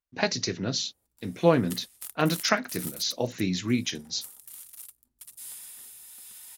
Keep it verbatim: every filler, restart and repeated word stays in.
competitiveness, employment, and attractiveness of these regions.